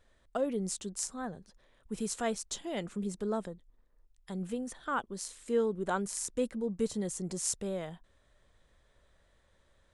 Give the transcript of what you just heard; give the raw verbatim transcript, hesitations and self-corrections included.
Odin stood silent, with his face turned from his beloved, and Ving's heart was filled with unspeakable bitterness and despair.